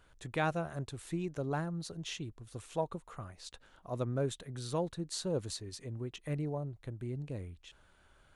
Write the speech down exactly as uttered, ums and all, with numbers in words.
to gather and to feed the lambs and sheep of the flock of Christ, are the most exalted services in which anyone can be engaged.